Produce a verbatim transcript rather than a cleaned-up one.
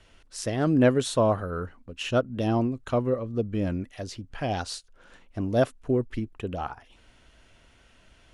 Sam never saw her, but shut down the cover of the bin as he passed and left poor Peep to die.